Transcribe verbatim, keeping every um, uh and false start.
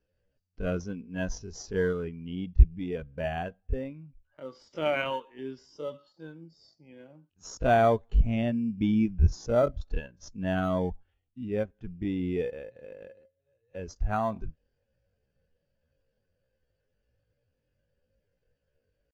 doesn't necessarily need to be a bad thing. How style is substance, you know? Style can be the substance. Now, you have to be uh, as talented